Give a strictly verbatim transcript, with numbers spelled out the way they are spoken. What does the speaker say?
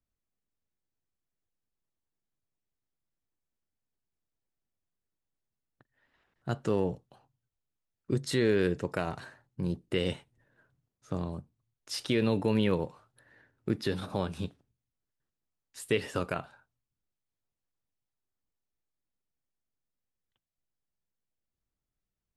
あと、宇宙とかに行って、その、地球のゴミを宇宙の方に捨てるとか。